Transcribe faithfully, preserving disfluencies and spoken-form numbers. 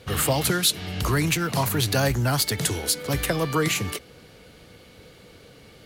Or falters? Grainger offers diagnostic tools like calibration